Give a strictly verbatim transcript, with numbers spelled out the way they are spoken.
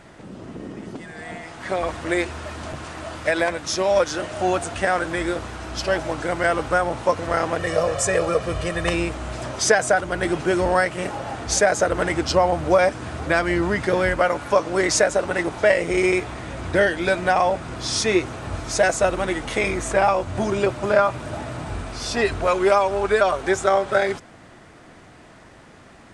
Conflict, Atlanta, Georgia, Fulton County, nigga. Straight from Montgomery, Alabama. Fucking around my nigga hotel. We up here getting it. Shouts out to my nigga Bigger Rankin. Shouts out to my nigga Drama Boy. Now I mean Rico, everybody don't fucking with. Shouts out to my nigga Fathead, Dirt Little Now. Shit. Shouts out to my nigga King South, Booty Lil Flair. Shit, boy, we all over there. This all thing.